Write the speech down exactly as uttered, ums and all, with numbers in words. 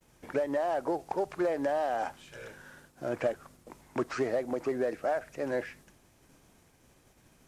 Glená, go cop glená. Tak, moet je zeggen, moet je wel vechten.